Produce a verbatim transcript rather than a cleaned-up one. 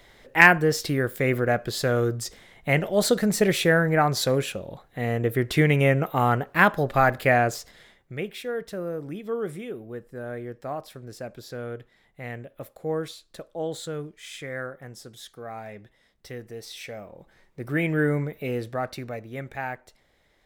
Add this to your favorite episodes, and also consider sharing it on social. And if you're tuning in on Apple Podcasts, make sure to leave a review with uh, your thoughts from this episode. And of course, to also share and subscribe to this show. The Green Room is brought to you by The Impact.